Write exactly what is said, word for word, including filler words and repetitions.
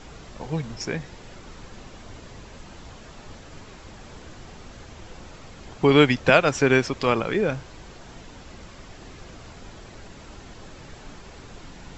Uy, no sé. Puedo evitar hacer eso toda la vida.